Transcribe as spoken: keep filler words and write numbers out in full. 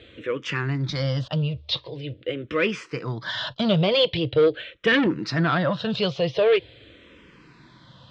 your challenges and you took all, you embraced it all. You know, many people don't, and I often feel so sorry.